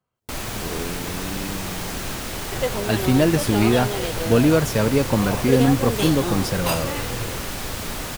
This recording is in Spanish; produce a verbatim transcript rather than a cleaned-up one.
Al final de su vida, Bolívar se habría convertido en un profundo conservador.